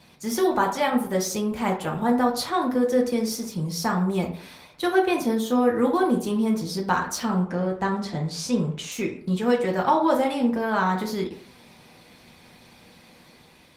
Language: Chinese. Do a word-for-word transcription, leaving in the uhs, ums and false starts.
只是我把这样子的心态转换到唱歌这件事情上面，就会变成说，如果你今天只是把唱歌当成兴趣，你就会觉得哦，我有在练歌啊，就是